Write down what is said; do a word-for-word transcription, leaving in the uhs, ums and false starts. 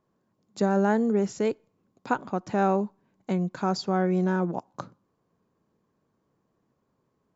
Jalan Resak Park Hotel and Casuarina Walk